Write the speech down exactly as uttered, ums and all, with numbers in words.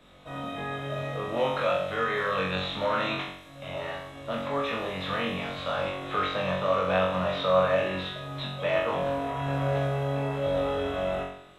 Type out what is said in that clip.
I woke up very early this morning, and unfortunately it's raining outside. First thing I thought about when I saw that is it's a bad omen.